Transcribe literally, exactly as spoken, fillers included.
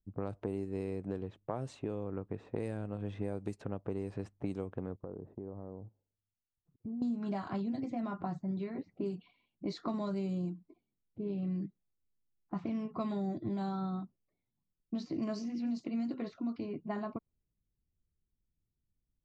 por las pelis de, del espacio, lo que sea. No sé si has visto una peli de ese estilo que me pueda decir o algo. Y mira, hay una que se llama Passengers, que es como de, que mm, hacen como una, no sé, no sé si es un experimento, pero es como que dan la